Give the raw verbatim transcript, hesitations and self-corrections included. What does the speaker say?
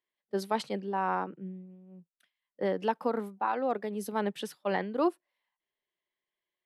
To jest właśnie dla, dla korfbalu organizowany przez Holendrów.